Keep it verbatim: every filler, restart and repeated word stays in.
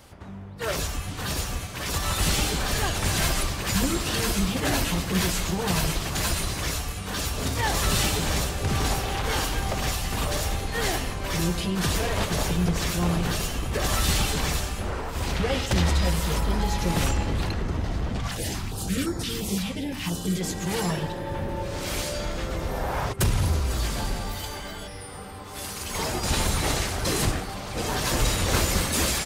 Blue team's inhibitor has been destroyed. Blue team's turret has been destroyed. Red team's turret has been destroyed. Blue team's inhibitor has been destroyed.